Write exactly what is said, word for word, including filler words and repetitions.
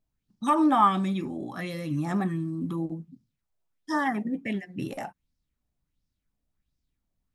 ห้องนอนมาอยู่อะไรอย่างเงี้ยมันดูใช่ไม่เป็นระเบียบ